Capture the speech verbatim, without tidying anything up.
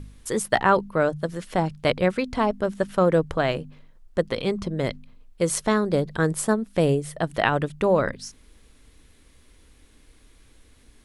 This is the outgrowth of the fact that every type of the photoplay, but the intimate, is founded on some phase of the out-of-doors.